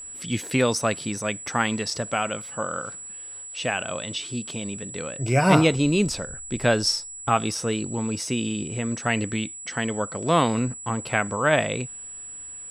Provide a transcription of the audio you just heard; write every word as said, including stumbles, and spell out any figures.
He feels like he's like trying to step out of her shadow, and he can't even do it. Yeah. And yet he needs her, because obviously when we see him trying to be trying to work alone on Cabaret,